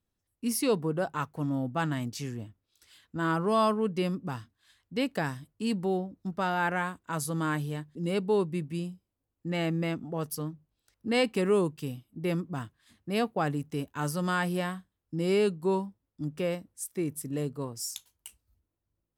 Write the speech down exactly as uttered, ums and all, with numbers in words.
isi obodo akụnụba Naịjirịa, na-arụ ọrụ dị mkpa dịka ịbụ mpaghara azụmahịa na ebe obibi na-eme mkpọtụ, na-ekere òkè dị mkpa n'ịkwalite azụmahịa na ego nke steeti Lagos.